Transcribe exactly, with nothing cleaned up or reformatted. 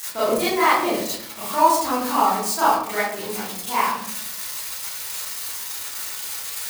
But within that minute, a crosstown car had stopped directly in front of the cab.